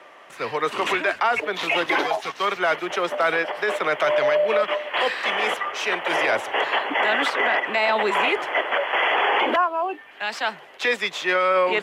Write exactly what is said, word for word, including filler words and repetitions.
Horoscopul de azi pentru zodia Vărsător le aduce o stare de sănătate mai bună, optimism și entuziasm. Dar nu știu, ne-ai auzit? Da, mă aud. Așa. Ce zici? Uh...